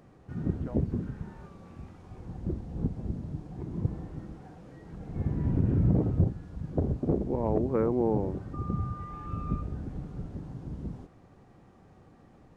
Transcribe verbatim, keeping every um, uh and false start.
哇，好響喎！